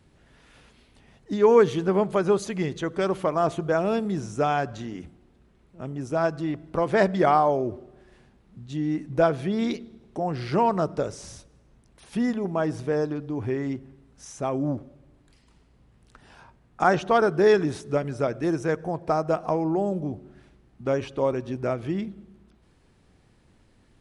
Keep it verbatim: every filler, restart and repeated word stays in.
E hoje nós vamos fazer o seguinte, eu quero falar sobre a amizade, amizade proverbial de Davi com Jonatas, filho mais velho do rei Saul. A história deles, da amizade deles, é contada ao longo da história de Davi,